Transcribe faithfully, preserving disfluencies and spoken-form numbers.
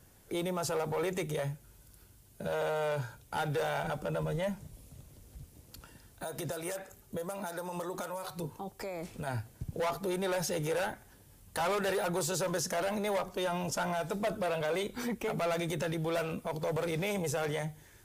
ini masalah politik ya. Uh, ada apa namanya? Uh, kita lihat memang ada memerlukan waktu. Oke. Okay. Nah, waktu inilah saya kira kalau dari Agustus sampai sekarang ini waktu yang sangat tepat barangkali, okay. apalagi kita di bulan Oktober ini misalnya.